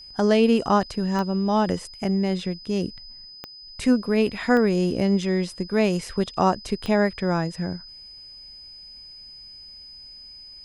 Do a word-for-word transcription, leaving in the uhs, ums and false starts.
A lady ought to have a modest and measured gait. Too great hurry injures the grace which ought to characterize her.